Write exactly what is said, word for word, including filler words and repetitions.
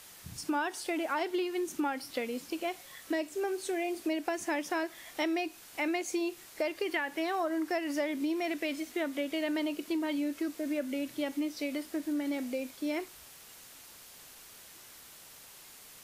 Smart study, I believe in smart studies, ठीक है। Maximum students मेरे पास हर साल M A M S C करके जाते हैं और उनका रिज़ल्ट भी मेरे पेजेस पे अपडेटेड है। मैंने कितनी बार यूट्यूब पे भी अपडेट किया, अपने स्टेटस पे भी मैंने अपडेट किया है।